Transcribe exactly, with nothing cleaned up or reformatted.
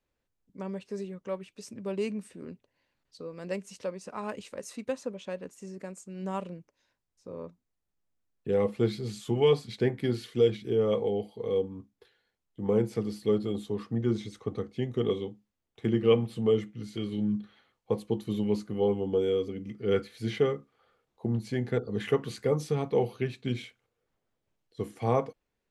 Man möchte sich auch, glaube ich, ein bisschen überlegen fühlen. So, man denkt sich, glaube ich, so, ah, ich weiß viel besser Bescheid als diese ganzen Narren. So, Ja, vielleicht ist es sowas. Ich denke, es ist vielleicht eher auch, ähm, du meinst halt, dass Leute in Social Media sich jetzt kontaktieren können. Also Telegram zum Beispiel ist ja so ein Hotspot für sowas geworden, wo man ja so relativ sicher kommunizieren kann. Aber ich glaube, das Ganze hat auch richtig so Fahrt